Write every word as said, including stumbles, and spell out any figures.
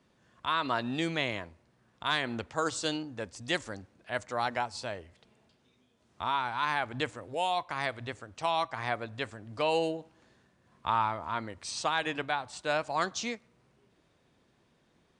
I'm a new man. I am the person that's different after I got saved. I, I have a different walk. I have a different talk. I have a different goal. I, I'm excited about stuff, aren't you?